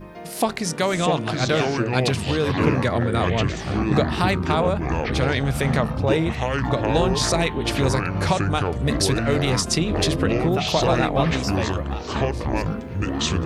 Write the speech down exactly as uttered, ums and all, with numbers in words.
fuck is going on? Like, I don't. I just really couldn't get on with that one. We've got High Power, which I don't even think I've played. We've got Launch Site, which feels like a C O D map mixed with O D S T, which is pretty cool. Quite like that one.